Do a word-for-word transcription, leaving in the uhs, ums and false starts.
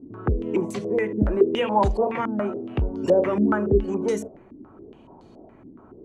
Intipeta ni pia mwakomai. Daga mwandi kujesi.